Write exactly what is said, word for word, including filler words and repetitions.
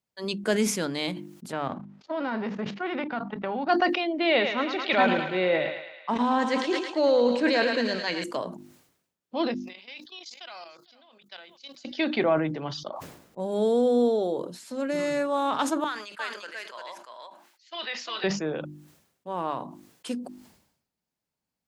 日課ですよね、じゃあ。そうなんです。ひとりで飼ってて、大型犬でさんじゅっキロあるんで。ああ、じゃ、結構距離歩くんじゃないですか？そうですね、平均したら、昨日見たらいちにちきゅうキロ歩いてました。おお、そうん。れは朝晩にかいとかですか？そうですそうです。わあ、けっこ